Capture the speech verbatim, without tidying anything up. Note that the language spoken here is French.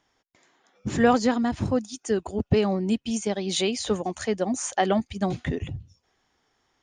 Fleurs hermaphrodites groupées en épis érigés, souvent très denses, à long pédoncule.